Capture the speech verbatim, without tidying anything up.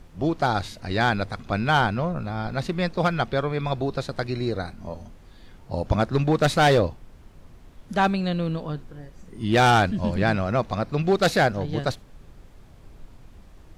butas, ayan, natakpan na, no? Na, nasimentohan na, pero may mga butas sa tagiliran. O, o pangatlong butas tayo. Daming nanonood, Pres. Yan, o, yan, o, ano, pangatlong butas yan, o, butas.